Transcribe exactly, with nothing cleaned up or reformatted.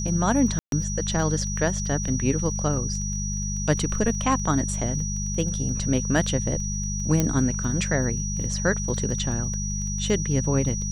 In modern times, the child is dressed up in beautiful clothes, but to put a cap on its head, thinking to make much of it, when, on the contrary, it is hurtful to the child, should be avoided.